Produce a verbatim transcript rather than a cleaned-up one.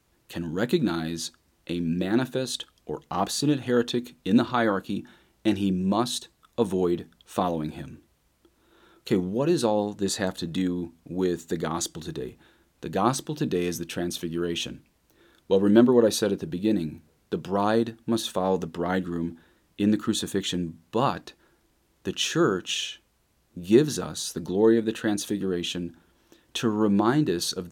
can recognize a manifest or obstinate heretic in the hierarchy, and he must avoid following him. Okay, what does all this have to do with the gospel today? The gospel today is the transfiguration. Well, remember what I said at the beginning. The bride must follow the bridegroom in the crucifixion, but the church gives us the glory of the transfiguration to remind us of